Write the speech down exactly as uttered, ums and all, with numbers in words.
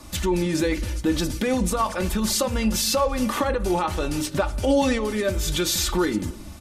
music that just builds up until something so incredible happens that all the audience just scream.